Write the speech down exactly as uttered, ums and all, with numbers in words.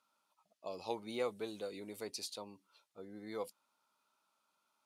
uh, how we have built a unified system, uh, we have